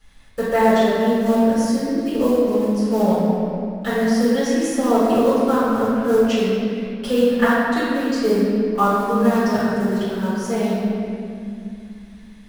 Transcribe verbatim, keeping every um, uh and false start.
The badger meanwhile assumed the old woman's form, and as soon as he saw the old farmer approaching, came out to greet him on the veranda of the little house, saying,